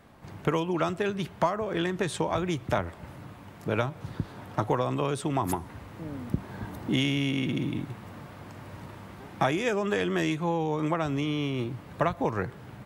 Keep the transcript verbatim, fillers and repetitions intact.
Pero durante el disparo él empezó a gritar, ¿verdad? Acordando de su mamá. Mm. Y ahí es donde él me dijo en guaraní para correr.